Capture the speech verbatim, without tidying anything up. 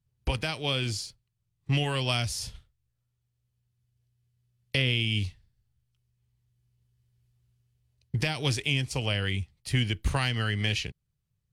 But that was more or less a that was ancillary to the primary mission.